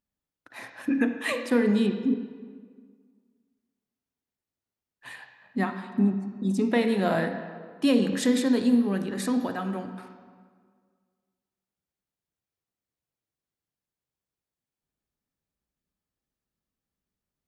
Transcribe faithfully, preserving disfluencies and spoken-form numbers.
就是你呀，你已经被那个电影深深地映入了你的生活当中。